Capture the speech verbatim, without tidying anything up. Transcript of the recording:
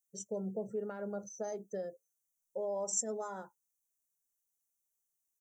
como confirmar uma receita ou, sei lá,